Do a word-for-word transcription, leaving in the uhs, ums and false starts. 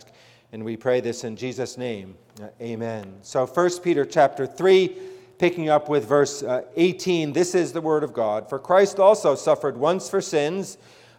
And we pray this in Jesus' name. Uh, amen. So First Peter chapter three, picking up with verse uh, eighteen, this is the word of God. For Christ also suffered once for sins,